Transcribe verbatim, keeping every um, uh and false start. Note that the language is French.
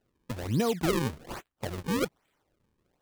No blue.